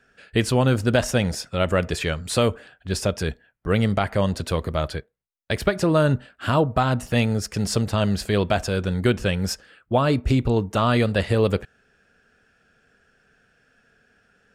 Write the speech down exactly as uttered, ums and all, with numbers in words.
It's one of the best things that I've read this year, so I just had to bring him back on to talk about it. Expect to learn how bad things can sometimes feel better than good things, why people die on the hill of a